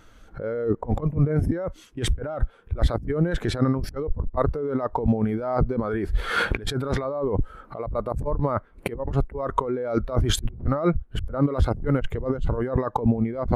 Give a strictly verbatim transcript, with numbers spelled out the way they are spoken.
eh, con contundencia y esperar las acciones que se han anunciado por parte de la Comunidad de Madrid. Les he trasladado a la plataforma que vamos a actuar con lealtad institucional, esperando las acciones que va a desarrollar la Comunidad